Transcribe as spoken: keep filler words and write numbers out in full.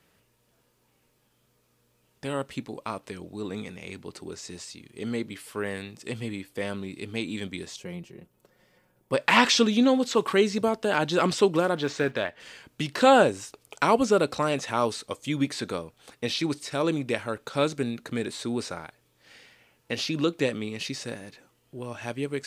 There are people out there willing and able to assist you. It may be friends, it may be family, it may even be a stranger. But actually, you know what's so crazy about that? I just, I'm so glad I just said that. Because I was at a client's house a few weeks ago, and she was telling me that her husband committed suicide. And she looked at me and she said, well, have you ever experienced